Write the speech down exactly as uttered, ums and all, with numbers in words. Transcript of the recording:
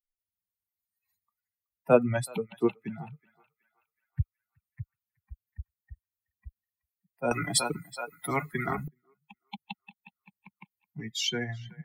Tad mēs to turpinām. Tad mēs to turpinām līdz šeit.